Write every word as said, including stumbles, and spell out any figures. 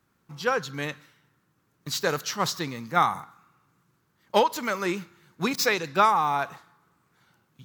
judgment instead of trusting in God. Ultimately, we say to God,